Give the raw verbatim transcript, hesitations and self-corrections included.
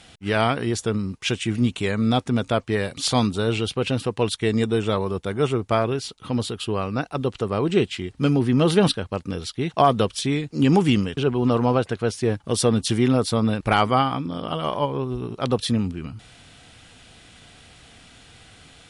Ja jestem przeciwnikiem. Na tym etapie sądzę, że społeczeństwo polskie nie dojrzało do tego, żeby pary homoseksualne adoptowały dzieci. My mówimy o związkach partnerskich, o adopcji nie mówimy, żeby unormować te kwestie od strony cywilnej, od strony prawa, no, ale o adopcji nie mówimy.